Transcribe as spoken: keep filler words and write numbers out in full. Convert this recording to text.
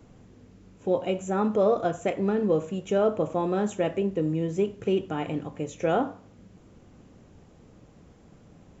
For example a segment will feature performers rapping to music played by an orchestra